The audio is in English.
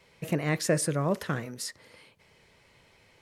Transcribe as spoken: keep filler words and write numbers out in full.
I can access at all times.